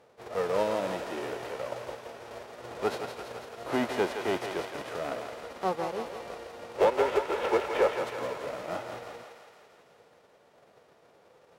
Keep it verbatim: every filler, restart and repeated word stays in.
Pardon, dear kiddo. Listen, Creek says Kate's just been tried. Already? Wonders of the Swift Justice Program, huh?